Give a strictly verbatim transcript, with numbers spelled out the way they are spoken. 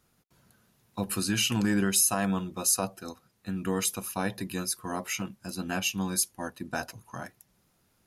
Opposition leader Simon Bassatil endorsed a fight against corruption as a Nationalist Party battle cry.